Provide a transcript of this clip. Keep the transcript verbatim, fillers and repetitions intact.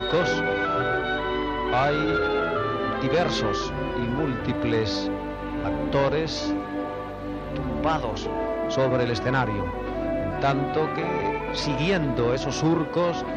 Hay diversos y múltiples actores tumbados sobre el escenario, en tanto que, siguiendo esos surcos,